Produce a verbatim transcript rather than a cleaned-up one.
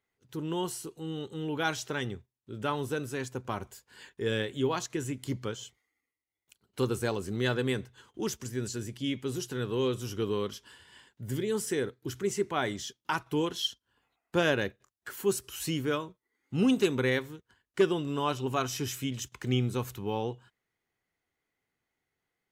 tornou-se um, um lugar estranho, de há uns anos a esta parte. E eu acho que as equipas, todas elas, nomeadamente os presidentes das equipas, os treinadores, os jogadores, deveriam ser os principais atores para que fosse possível, muito em breve, cada um de nós levar os seus filhos pequeninos ao futebol